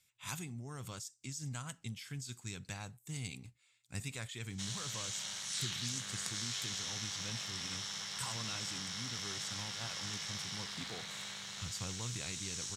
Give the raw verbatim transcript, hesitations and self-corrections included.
having more of us is not intrinsically a bad thing. And I think actually having more of us could lead to solutions and all these eventually, you know, colonizing the universe and all that only comes with more people. Uh, so I love the idea that we're